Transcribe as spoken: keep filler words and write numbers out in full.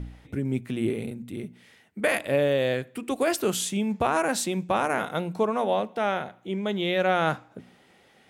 i primi clienti. Beh, eh, tutto questo si impara, si impara ancora una volta in maniera